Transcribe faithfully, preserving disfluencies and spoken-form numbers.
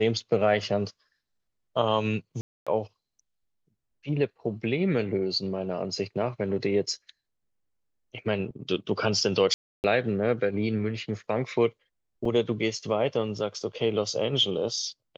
lebensbereichernd, ähm, auch viele Probleme lösen, meiner Ansicht nach. Wenn du dir jetzt, ich meine, du, du kannst in Deutschland bleiben, ne? Berlin, München, Frankfurt, oder du gehst weiter und sagst, okay, Los Angeles,